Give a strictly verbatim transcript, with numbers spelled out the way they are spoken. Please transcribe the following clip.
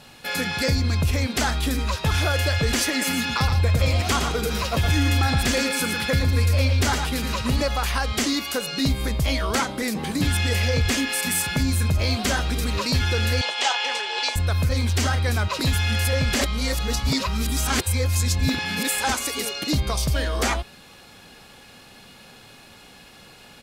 The game and came back in. I heard that they chased me out, that ain't happened. A few man's made some claims they ain't backing. We never had beef cause beefing ain't rapping. Please behave, keeps you squeezing, ain't rapping. We leave the name rapping, release the flames dragon. A beast retain, get near me, Steve. This I see if Steve, this house is peak or straight rap.